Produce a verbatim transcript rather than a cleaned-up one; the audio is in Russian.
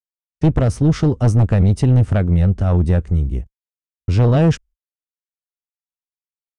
Ты прослушал ознакомительный фрагмент аудиокниги. Желаешь